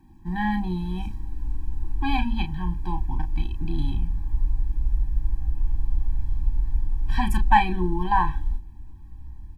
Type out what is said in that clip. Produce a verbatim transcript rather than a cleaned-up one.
หน้านี้ก็ยังเห็นทำตัวปกติดีใครจะไปรู้ล่ะ